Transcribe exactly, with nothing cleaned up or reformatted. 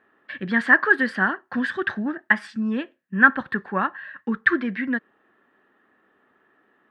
Eh bien, c'est à cause de ça qu'on se retrouve à signer n'importe quoi au tout début de notre